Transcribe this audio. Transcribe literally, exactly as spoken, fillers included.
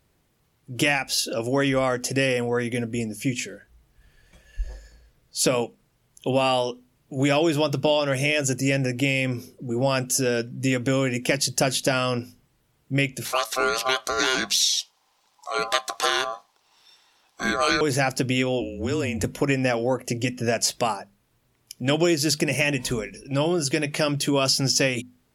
gaps of where you are today and where you're going to be in the future. So while we always want the ball in our hands at the end of the game, we want uh, the ability to catch a touchdown, make the front throws with the leaps, get the pin. You always have to be able, willing to put in that work to get to that spot. Nobody's just going to hand it to it. No one's going to come to us and say,